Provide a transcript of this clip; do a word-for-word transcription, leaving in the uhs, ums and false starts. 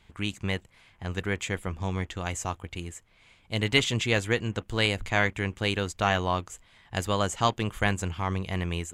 Greek myth and literature from Homer to Isocrates. In addition, she has written the play of character in Plato's dialogues, as well as helping friends and harming enemies,